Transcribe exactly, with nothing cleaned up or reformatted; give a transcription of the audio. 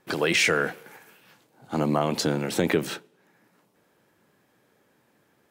glacier on a mountain, or think of